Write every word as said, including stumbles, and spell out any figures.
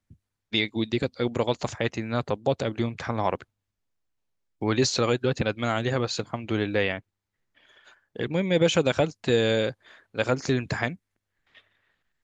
دي ودي كانت اكبر غلطه في حياتي، ان انا طبقت قبل يوم امتحان العربي، ولسه لغايه دلوقتي ندمان عليها، بس الحمد لله يعني. المهم يا باشا، دخلت دخلت الامتحان.